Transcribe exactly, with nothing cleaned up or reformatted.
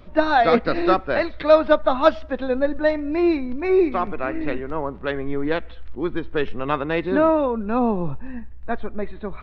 die. Doctor, stop that. They'll close up the hospital and they'll blame me, me. Stop it, I tell you. No one's blaming you yet. Who is this patient? Another native? No, no. That's what makes it so